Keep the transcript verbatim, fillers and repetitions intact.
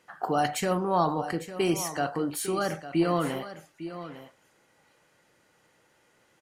Qua c'è un uomo che pesca col suo arpione.